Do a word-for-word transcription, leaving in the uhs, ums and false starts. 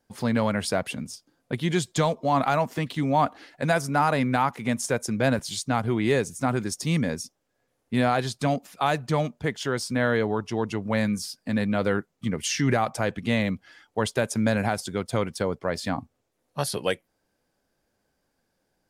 hopefully no interceptions. Like, you just don't want, I don't think you want, and that's not a knock against Stetson Bennett. It's just not who he is. It's not who this team is. You know, I just don't, I don't picture a scenario where Georgia wins in another, you know, shootout type of game where Stetson Bennett has to go toe to toe with Bryce Young. Also, like,